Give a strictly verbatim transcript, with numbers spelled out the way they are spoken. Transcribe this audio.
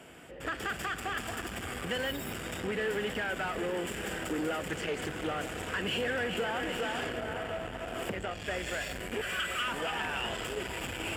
Villains, we don't really care about rules. We love the taste of blood. And heroes' love is our favourite. Wow.